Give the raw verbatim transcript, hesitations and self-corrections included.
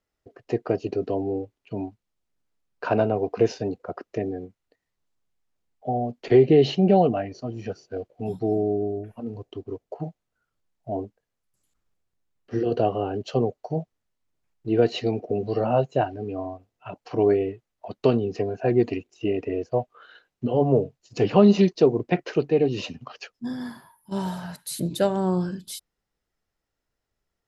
그때까지도 너무 좀 가난하고 그랬으니까 그때는 어, 되게 신경을 많이 써주셨어요. 공부하는 것도 그렇고, 어, 불러다가 앉혀놓고, 네가 지금 공부를 하지 않으면 앞으로의 어떤 인생을 살게 될지에 대해서 너무 진짜 현실적으로 팩트로 때려주시는 거죠. 아, 진짜,